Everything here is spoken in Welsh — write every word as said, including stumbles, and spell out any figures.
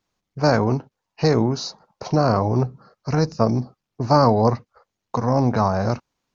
Fewn, huws, pnawn, rhythm, fawr, grongaer.